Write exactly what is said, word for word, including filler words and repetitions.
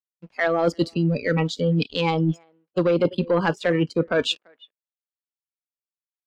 parallels between what you're mentioning and the way that people have started to approach